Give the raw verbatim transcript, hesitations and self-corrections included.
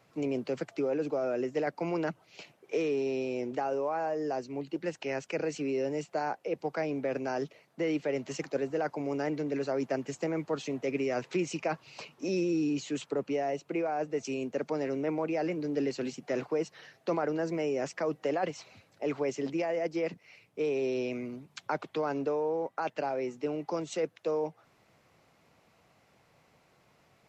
mantenimiento efectivo de los guadales de la comuna, eh, dado a las múltiples quejas que he recibido en esta época invernal de diferentes sectores de la comuna, en donde los habitantes temen por su integridad física y sus propiedades privadas. Decidí interponer un memorial en donde le solicité al juez tomar unas medidas cautelares. El juez el día de ayer, eh, actuando a través de un concepto